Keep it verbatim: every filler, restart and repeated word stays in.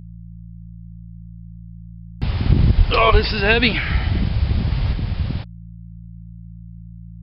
Oh, this is heavy.